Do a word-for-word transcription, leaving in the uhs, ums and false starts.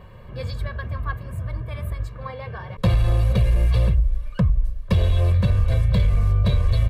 E a gente vai bater um papinho super interessante com ele agora.